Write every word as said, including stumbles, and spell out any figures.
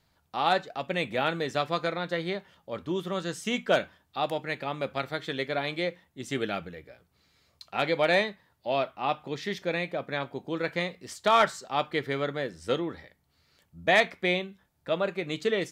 آج اپنے گیان میں اضافہ کرنا چاہیے اور دوسروں سے سیکھ کر آپ اپنے کام میں پرفیکشن لے کر آئیں گے, اسی بلا ملے گا. آگے بڑھیں اور آپ کوشش کریں کہ اپنے آپ کو کول رکھیں. اسٹارٹس آپ کے فیور میں ضرور ہے. بیک پین, کمر کے نچلے